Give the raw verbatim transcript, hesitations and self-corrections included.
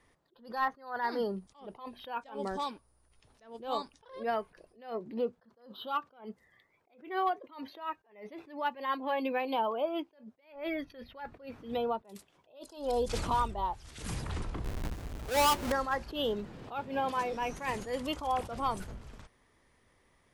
If you guys know what I mean. Oh, the pump shotgun double merch. Pump. Double no, pump. No, no, Luke, the shotgun. If you know what the pump shotgun is, this is the weapon I'm holding right now. It is the it is the Sweat Police's main weapon, aka the combat. Or if you know my team, or if you know my, my friends, we call it the pump.